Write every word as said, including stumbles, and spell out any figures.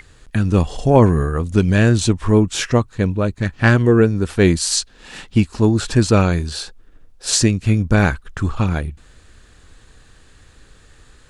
and the horror of the man's approach struck him like a hammer in the face. He closed his eyes, sinking back to hide.